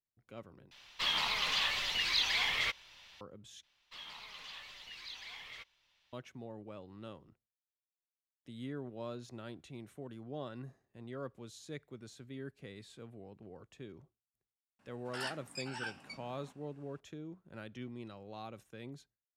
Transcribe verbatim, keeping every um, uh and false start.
government or obscure, much more well known. The year was nineteen forty-one, and Europe was sick with a severe case of World War Two. There were a lot of things that had caused World War Two, and I do mean a lot of things,